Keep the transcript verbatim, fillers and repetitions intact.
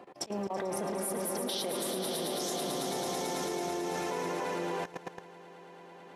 Models of existing ships and boats.